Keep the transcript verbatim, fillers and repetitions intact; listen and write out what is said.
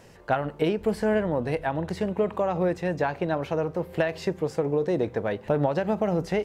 কারণ এই প্রসেসরের মধ্যে এমন কিছু ইনক্লুড করা হয়েছে যা কিনা আমরা সাধারণত ফ্ল্যাগশিপ প্রসেসরগুলোতেই দেখতে পাই। তবে মজার ব্যাপার হচ্ছে